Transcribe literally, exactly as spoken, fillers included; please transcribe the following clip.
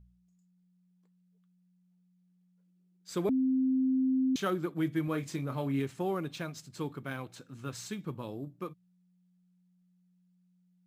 So what show that we've been waiting the whole year for, and a chance to talk about the Super Bowl, but